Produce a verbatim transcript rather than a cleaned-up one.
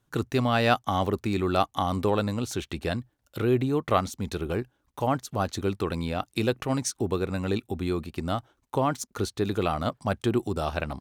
കൃത്യമായ ആവൃത്തിയിലുള്ള ആന്ദോളനങ്ങൾ സൃഷ്ടിക്കാൻ radio ട്രാൻസ്മിറ്ററുകൾ, quartz വാച്ചുകൾ തുടങ്ങിയ ഇലക്ട്രോണിക്സ് ഉപകരണങ്ങളിൽ ഉപയോഗിക്കുന്ന ക്വാർട്സ് ക്രിസ്റ്റലുകളാണ് മറ്റൊരു ഉദാഹരണം.